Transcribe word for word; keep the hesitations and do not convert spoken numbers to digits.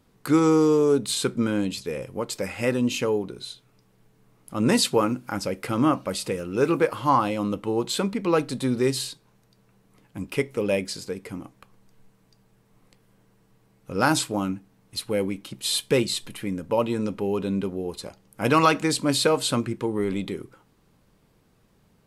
Good submerge there. Watch the head and shoulders. On this one, as I come up, I stay a little bit high on the board. Some people like to do this and kick the legs as they come up. The last one is where we keep space between the body and the board underwater. I don't like this myself. Some people really do.